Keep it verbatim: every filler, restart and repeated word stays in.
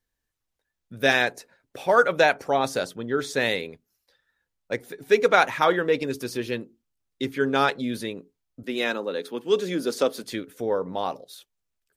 that part of that process, when you're saying, like, th- think about how you're making this decision if you're not using the analytics. We'll, we'll just use a substitute for models.